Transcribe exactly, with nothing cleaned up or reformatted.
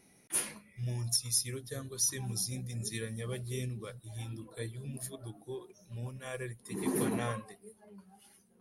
mu nsisiro cg se mu zindi nzira nyabagendwa. Ihinduka y'umuvuduko mu ntara ritegekwa nande